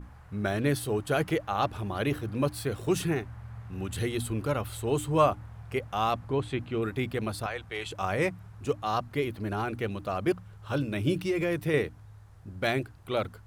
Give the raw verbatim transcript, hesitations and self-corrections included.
میں نے سوچا کہ آپ ہماری خدمت سے خوش ہیں۔ مجھے یہ سن کر افسوس ہوا کہ آپ کو سیکیورٹی کے مسائل پیش آئے جو آپ کے اطمینان کے مطابق حل نہیں کیے گئے تھے۔ (Bank clerk)